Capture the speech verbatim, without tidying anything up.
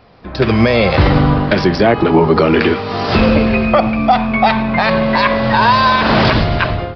to the man. That's exactly what we're gonna do.